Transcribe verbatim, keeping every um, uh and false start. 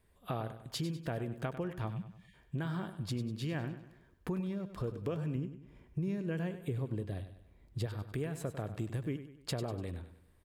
ᱟᱨ ᱪᱤᱱ ᱛᱟᱹᱨᱤᱱ ᱛᱟᱯᱚᱞᱴᱷᱟᱢ ᱱᱟᱦᱟᱜ ᱡᱤᱱᱡᱤᱭᱟᱝ ᱯᱩᱱᱭᱟᱹ ᱯᱷᱟᱹᱫᱽ ᱵᱟᱦᱤᱱᱤ ᱱᱤᱭᱟᱹ ᱞᱟᱹᱲᱦᱟᱹᱭ ᱮᱦᱚᱵ ᱞᱮᱫᱟᱭ, ᱡᱟᱦᱟᱸ ᱯᱮᱭᱟ ᱥᱚᱛᱟᱵᱫᱤ ᱫᱷᱟᱹᱵᱤᱡ ᱪᱟᱞᱟᱣ ᱞᱮᱱᱟ ᱾